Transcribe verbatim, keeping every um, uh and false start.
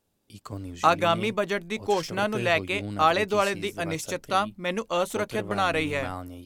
ਆਗਾਮੀ ਬਜਟ ਦੀ ਘੋਸ਼ਣਾ ਨੂੰ ਲੈ ਕੇ ਆਲੇ ਦੁਆਲੇ ਦੀ ਅਨਿਸ਼ਚਿਤਤਾ ਮੈਨੂੰ ਅਸੁਰੱਖਿਅਤ ਬਣਾ ਰਹੀ ਹੈ।